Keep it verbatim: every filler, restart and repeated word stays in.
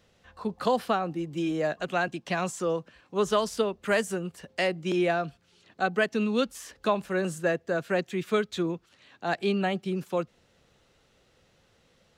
who co-founded the uh, Atlantic Council, was also present at the uh, uh, Bretton Woods conference that uh, Fred referred to uh, in nineteen forty.